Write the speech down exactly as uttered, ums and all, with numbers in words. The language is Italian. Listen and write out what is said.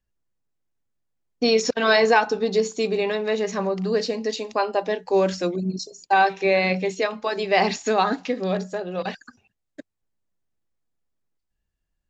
Sì, sono esatto, più gestibili. Noi invece siamo duecentocinquanta per corso, quindi ci sta che, che sia un po' diverso anche forse allora.